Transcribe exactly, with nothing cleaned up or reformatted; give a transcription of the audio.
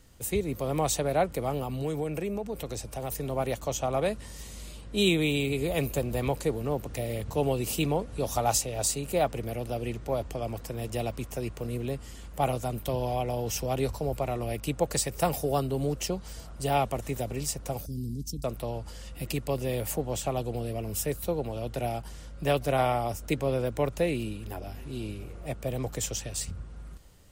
Es decir, y podemos aseverar que van a muy buen ritmo, puesto que se están haciendo varias cosas a la vez. Y, y entendemos que, bueno, que como dijimos, y ojalá sea así, que a primeros de abril pues podamos tener ya la pista disponible para tanto a los usuarios como para los equipos, que se están jugando mucho. Ya a partir de abril se están jugando mucho, tanto equipos de fútbol sala como de baloncesto, como de otra de otros tipos de deportes, y nada, y esperemos que eso sea así.